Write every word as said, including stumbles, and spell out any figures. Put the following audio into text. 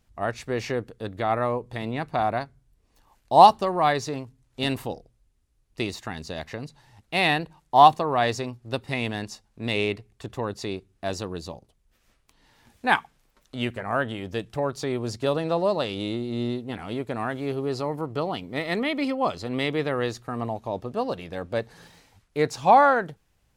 Archbishop Edgardo Peña Parra, authorizing in full these transactions and authorizing the payments made to Torzi as a result. Now, you can argue that Torzi was gilding the lily. You, you know, you can argue who is overbilling, and maybe he was, and maybe there is criminal culpability there, but it's hard